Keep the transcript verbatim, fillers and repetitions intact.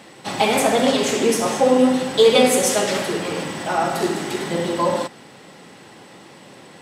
and then suddenly introduce a whole new alien system into uh, to, to the people.